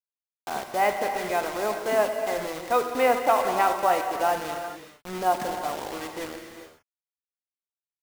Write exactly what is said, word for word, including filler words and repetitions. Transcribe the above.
Uh, Dad took me and got a real set, and then Coach Smith taught me how to play because I knew nothing about what we were doing.